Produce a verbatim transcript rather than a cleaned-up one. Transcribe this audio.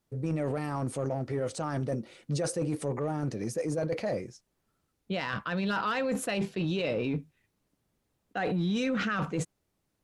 been around for a long period of time, then just take it for granted. Is that, is that the case? Yeah, I mean, like I would say for you, like you have this